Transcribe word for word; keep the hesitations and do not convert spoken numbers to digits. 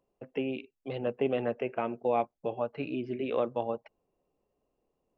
मेहनती मेहनती मेहनती काम को आप बहुत ही ईज़िली और बहुत